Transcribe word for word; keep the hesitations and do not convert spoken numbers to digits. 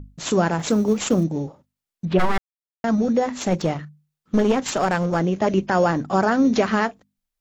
Suara sungguh-sungguh. Jawab mudah saja. Melihat seorang wanita ditawan orang jahat,